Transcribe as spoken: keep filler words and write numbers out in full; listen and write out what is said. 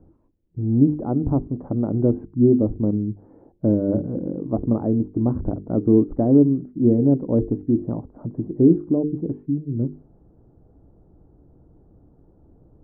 nicht anpassen kann an das Spiel, was man äh, was man eigentlich gemacht hat. Also Skyrim, ihr erinnert euch, das Spiel ist ja auch zwanzig elf, glaube ich, erschienen, ne?